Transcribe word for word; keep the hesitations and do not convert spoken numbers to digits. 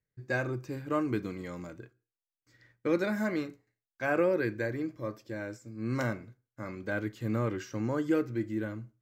در تهران به دنیا آمده. به خاطر همین قراره در این پادکست من هم در کنار شما یاد بگیرم